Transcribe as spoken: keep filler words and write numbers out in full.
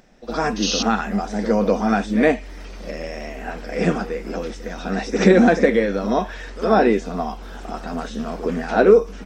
パーティーとまあ今先ほどお話ね、えー、なんか絵まで用意してお話してくれましたけれども、つまりその魂の奥にある